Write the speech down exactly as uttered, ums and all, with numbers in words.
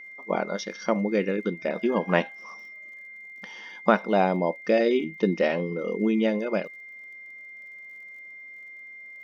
và nó sẽ không có gây ra cái tình trạng thiếu hụt này. Hoặc là một cái tình trạng nữa, nguyên nhân các bạn